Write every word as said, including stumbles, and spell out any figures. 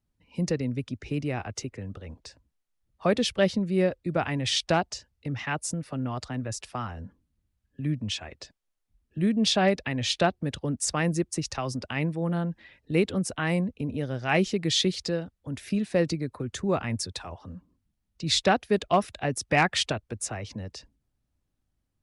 hinter den Wikipedia-Artikeln bringt. Heute sprechen wir über eine Stadt im Herzen von Nordrhein-Westfalen, Lüdenscheid. Lüdenscheid, eine Stadt mit rund zweiundsiebzigtausend Einwohnern, lädt uns ein, in ihre reiche Geschichte und vielfältige Kultur einzutauchen. Die Stadt wird oft als Bergstadt bezeichnet.